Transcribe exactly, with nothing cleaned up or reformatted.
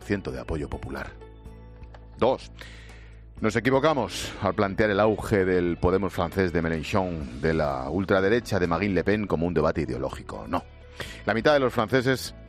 por ciento de apoyo popular. Dos. Nos equivocamos al plantear el auge del Podemos francés de Mélenchon, de la ultraderecha de Marine Le Pen, como un debate ideológico. No. La mitad de los franceses